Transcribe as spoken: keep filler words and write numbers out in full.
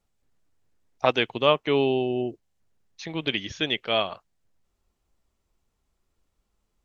다들 고등학교 친구들이 있으니까